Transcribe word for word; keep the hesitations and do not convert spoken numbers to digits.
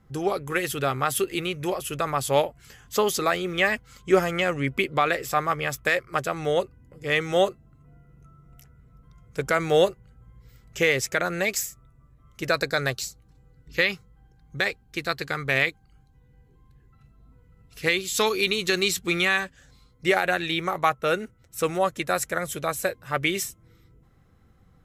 dua grade sudah. Maksud ini dua sudah masuk. So selanjutnya you hanya repeat balik sama punya step macam mode. Okay, mode. Tekan mode. Okay, sekarang next. Kita tekan next. Okay. Back, kita tekan back. Okay, so ini jenis punya dia ada lima button. Semua kita sekarang sudah set habis.